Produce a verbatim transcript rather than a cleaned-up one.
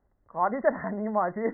ขอที่สถานีหมอชิด